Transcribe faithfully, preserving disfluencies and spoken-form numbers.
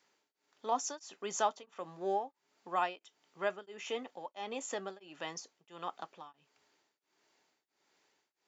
Losses resulting from war, riot, revolution, or any similar events do not apply.